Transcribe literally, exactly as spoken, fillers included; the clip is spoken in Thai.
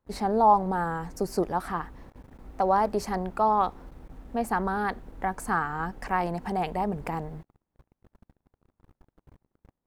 ดิฉันลองมาสุดๆแล้วค่ะแต่ว่าดิฉันก็ไม่สามารถรักษาใครในแผนกได้เหมือนกัน